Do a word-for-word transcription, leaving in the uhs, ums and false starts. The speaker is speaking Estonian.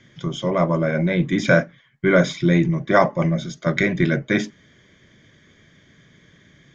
vastutus olevale ja neid ise üles leidnud jaapanlasest agendile test